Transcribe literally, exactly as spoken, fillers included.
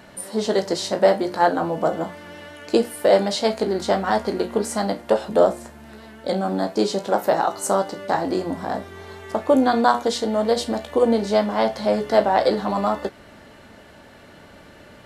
هجرة الشباب يتعلموا برا، كيف مشاكل الجامعات اللي كل سنة بتحدث إنه نتيجة رفع أقساط التعليم وهذا، فكنا نناقش إنه ليش ما تكون الجامعات هاي تابعة إلها مناطق